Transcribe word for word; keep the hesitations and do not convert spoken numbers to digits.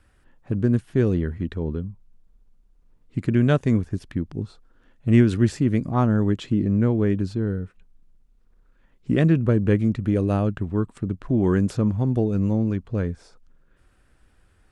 had been a failure, he told him. He could do nothing with his pupils, and he was receiving honor which he in no way deserved. He ended by begging to be allowed to work for the poor in some humble and lonely place.